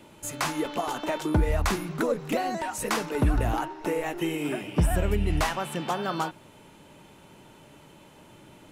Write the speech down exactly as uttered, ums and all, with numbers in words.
සිටිය පාට ඇබුවේ අපි good gang සෙලබෙයුඩ අත්තේ ඇති ඉස්සර වෙන්නේ නෑ පස්සෙන් බලන්න